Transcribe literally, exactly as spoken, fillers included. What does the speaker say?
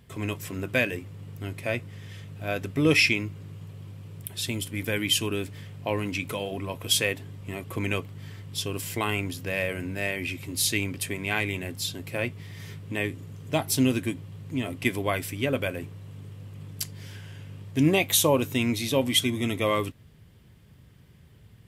coming up from the belly. Okay, uh, the blushing seems to be very sort of orangey gold, like I said, you know, coming up, sort of flames there and there, as you can see in between the alien heads. Okay, now that's another good, you know, giveaway for yellow belly. The next side of things is obviously we're going to go over